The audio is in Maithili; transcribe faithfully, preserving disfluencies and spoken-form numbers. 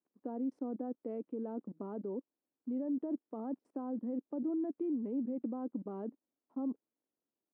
कारी सौदा तय केलाक बादो निरंतर पाँच साल धरि पदोन्नति नहि भेटबाक बाद हम